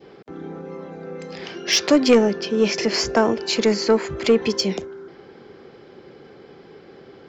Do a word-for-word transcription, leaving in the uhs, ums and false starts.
Что делать, если встал через зов Припяти?